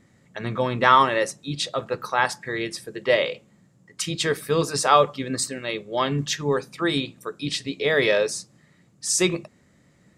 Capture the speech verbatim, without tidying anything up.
And then going down, it has each of the class periods for the day. The teacher fills this out, giving the student a one, two, or three for each of the areas. Sign